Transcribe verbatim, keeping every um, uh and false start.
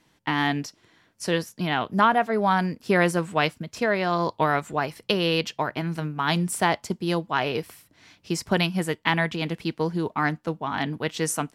And so, just, you know, not everyone here is of wife material or of wife age or in the mindset to be a wife. He's putting his energy into people who aren't the one, which is something